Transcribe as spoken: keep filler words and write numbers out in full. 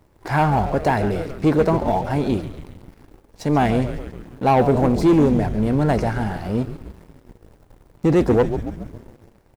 ค่าหอก็จ่ายเลทพี่ก็ต้องออกให้อีกใช่ไหมเราเป็นคนขี้ลืมแบบนี้เมื่อไหร่จะหายนี่ได้เกิดว่า